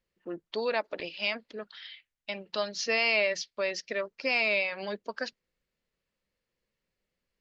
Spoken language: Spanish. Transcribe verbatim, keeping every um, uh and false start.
cultura, por ejemplo. Entonces, pues creo que muy pocas